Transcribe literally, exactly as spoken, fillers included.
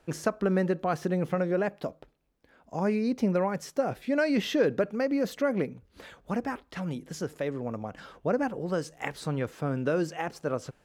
supplemented by sitting in front of your laptop? Are you eating the right stuff? You know you should, but maybe you're struggling. What about, tell me, this is a favorite one of mine. What about all those apps on your phone, those apps that are